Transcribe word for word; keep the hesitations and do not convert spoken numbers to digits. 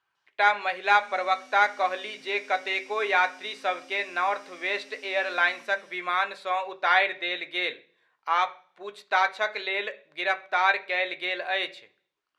एकटा महिला प्रवक्ता कहली जे कतेको यात्री सभकेँ नॉर्थवेस्ट एयरलाइंसक विमानसँ उतारि देल गेल आ पूछताछक लेल गिरफ्तार कयल गेल अछि।